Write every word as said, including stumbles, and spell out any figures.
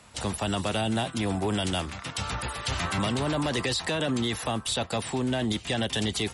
Mifanambarana ny ombonana. Manoana Madagasikara amin'ny fampisakafoana ny mpianatra ny